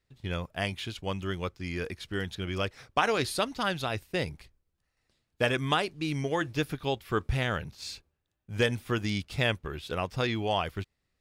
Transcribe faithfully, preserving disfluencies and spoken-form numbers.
you know, anxious, wondering what the uh, experience is going to be like. By the way, sometimes I think that it might be more difficult for parents than for the campers, and I'll tell you why. For